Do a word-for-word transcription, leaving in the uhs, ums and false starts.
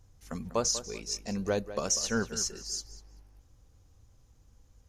from Busways and Redbus services.